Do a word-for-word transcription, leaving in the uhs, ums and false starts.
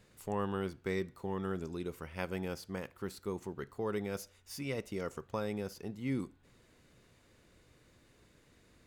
Performers, Babe Corner, the Lido for having us, Matt Crisco for recording us, C I T R for playing us, and you.